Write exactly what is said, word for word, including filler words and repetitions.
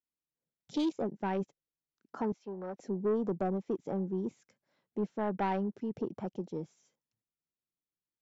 Case advised consumers to weigh the benefits and risks before buying prepaid packages.